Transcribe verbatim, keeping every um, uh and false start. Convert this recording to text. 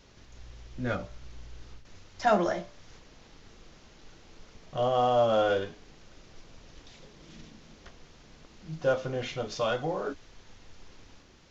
No. Totally. Uh, definition of cyborg?